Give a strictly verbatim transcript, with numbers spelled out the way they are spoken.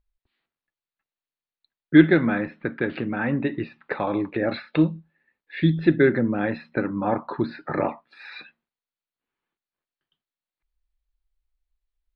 Bürgermeister der Gemeinde ist Karl Gerstl, Vizebürgermeister Markus Ratz.